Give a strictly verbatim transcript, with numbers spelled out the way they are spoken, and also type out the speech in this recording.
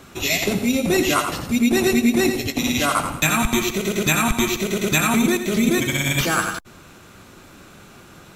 To be a bishop. Be big, be big. Bishop. Now bishop. Now bishop. Now bishop. Bishop.